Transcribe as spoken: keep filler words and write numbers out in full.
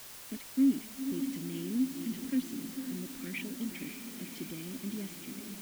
But Greece leaves to names and persons in the partial interests of today and yesterday.